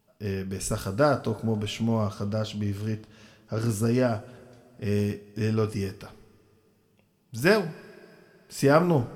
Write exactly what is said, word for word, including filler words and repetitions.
בהיסח הדעת, או כמו בשמו החדש בעברית, הרזיה ללא דיאטה. זהו, סיימנו.